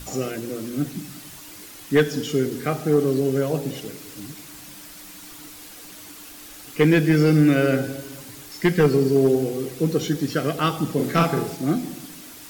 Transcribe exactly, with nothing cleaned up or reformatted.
sein dann. Ne? Jetzt einen schönen Kaffee oder so wäre auch nicht schlecht. Ne? Kennt ihr diesen, äh, es gibt ja so, so unterschiedliche Arten von Kaffees, ne?